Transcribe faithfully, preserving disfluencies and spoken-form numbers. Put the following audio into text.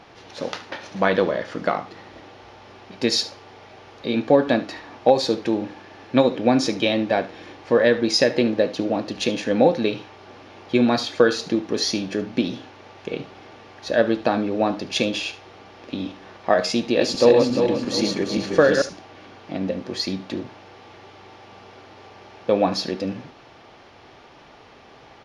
So by the way, I forgot, it is important also to note once again that for every setting that you want to change remotely, you must first do procedure B. Okay, so every time you want to change the R X C T S tone, you do procedure B first and then proceed to the ones written